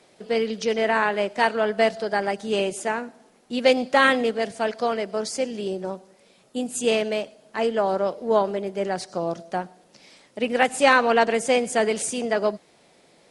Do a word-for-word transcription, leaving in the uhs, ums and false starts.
per il generale Carlo Alberto Dalla Chiesa, i vent'anni per Falcone e Borsellino, insieme ai loro uomini della scorta. Ringraziamo la presenza del sindaco